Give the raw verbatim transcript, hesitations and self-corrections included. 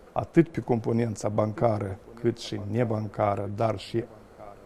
atât pe componența bancară cât și nebancară, dar și